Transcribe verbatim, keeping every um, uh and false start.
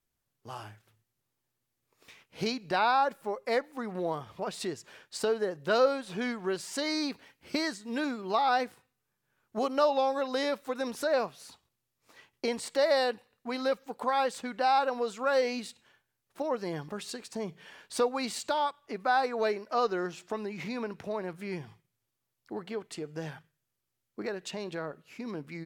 life. He died for everyone, watch this, so that those who receive his new life will no longer live for themselves. Instead, we live for Christ who died and was raised for them. Verse sixteen. So we stop evaluating others from the human point of view. We're guilty of that. We got to change our human view